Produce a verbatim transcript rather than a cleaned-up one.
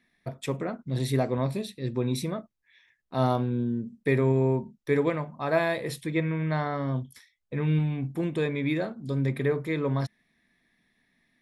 Chopra, no sé si la conoces, es buenísima. Am, pero, pero bueno, ahora estoy en una, en un punto de mi vida donde creo que lo más